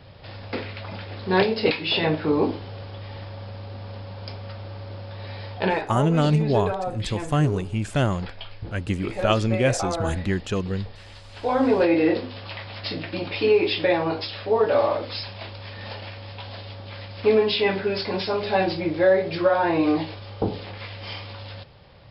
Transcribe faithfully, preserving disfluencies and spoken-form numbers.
Now you take your shampoo. And I on and on he walked until shampoo. finally he found, I give you a thousand guesses, my dear children, formulated to be pH balanced for dogs. Human shampoos can sometimes be very drying